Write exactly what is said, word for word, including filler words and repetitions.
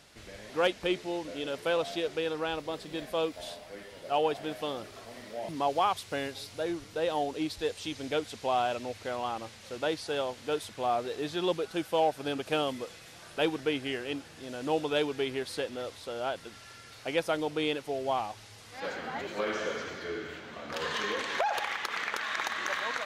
Great people, you know, fellowship, being around a bunch of good folks, always been fun. My wife's parents, they they own East Step Sheep and Goat Supply out of North Carolina, so they sell goat supplies. It's just a little bit too far for them to come, but they would be here, and you know, normally they would be here setting up. So I, I guess I'm gonna be in it for a while. Second place, that's